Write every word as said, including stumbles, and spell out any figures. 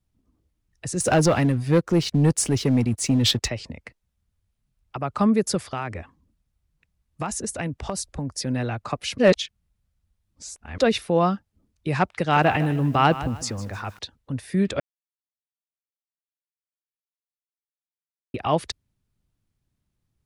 Es ist also eine wirklich nützliche medizinische Technik. Aber kommen wir zur Frage. Was ist ein postpunktioneller Kopfschmerz? Stellt euch vor, ihr habt gerade eine Lumbalpunktion gehabt und fühlt euch die auf